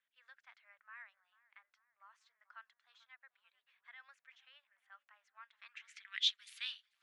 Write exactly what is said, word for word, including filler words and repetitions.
He looked at her admiringly, and, lost in the contemplation of her beauty, had almost betrayed himself by his want of interest in what she was saying.